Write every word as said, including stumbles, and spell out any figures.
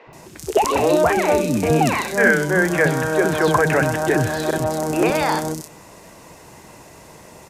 Yeah, very good. Yes, you're quite right. Yes. Yeah.